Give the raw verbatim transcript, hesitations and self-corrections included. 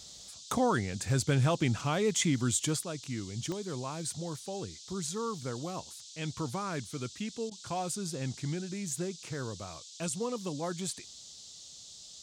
Corient has been helping high achievers just like you enjoy their lives more fully, preserve their wealth, and provide for the people, causes, and communities they care about. As one of the largest